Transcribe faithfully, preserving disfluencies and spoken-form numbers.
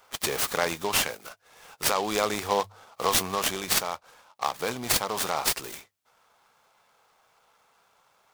kde v kraji Gošen. Zaujali ho, rozmnožili sa a veľmi sa rozrástli.